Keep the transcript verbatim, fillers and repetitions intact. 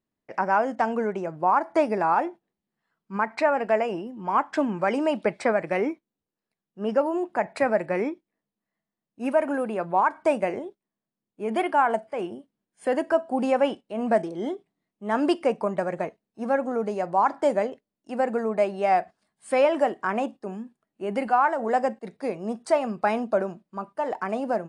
அதாவது தங்களுடைய வார்த்தைகளால் மற்றவர்களை மாற்றும் வலிமை பெற்றவர்கள், மிகவும் கற்றவர்கள். இவர்களுடைய வார்த்தைகள் எதிர்காலத்தை செதுக்கக்கூடியவை என்பதில் நம்பிக்கை கொண்டவர்கள். இவர்களுடைய வார்த்தைகள், இவர்களுடைய செயல்கள் அனைத்தும் எதிர்கால உலகத்திற்கு நிச்சயம் பயன்படும், மக்கள் அனைவரும்